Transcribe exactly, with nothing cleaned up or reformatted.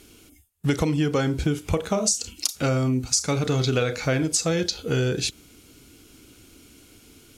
Willkommen hier beim P I F Podcast. Ähm, Pascal hatte heute leider keine Zeit. Äh, ich